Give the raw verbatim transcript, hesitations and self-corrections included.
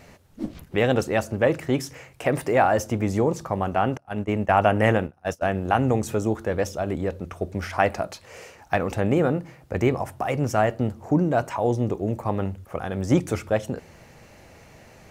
Während des Ersten Weltkriegs kämpfte er als Divisionskommandant an den Dardanellen, als ein Landungsversuch der westalliierten Truppen scheitert. Ein Unternehmen, bei dem auf beiden Seiten Hunderttausende umkommen, von einem Sieg zu sprechen,